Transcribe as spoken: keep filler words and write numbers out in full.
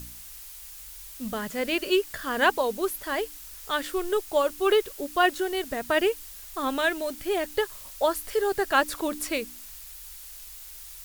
বাজারের এই খারাপ অবস্থায় আসন্ন কর্পোরেট উপার্জনের ব্যাপারে আমার মধ্যে একটা অস্থিরতা কাজ করছে।